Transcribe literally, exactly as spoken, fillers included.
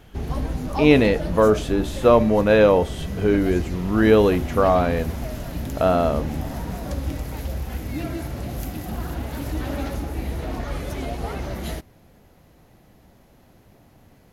in it versus someone else who is really trying. Um,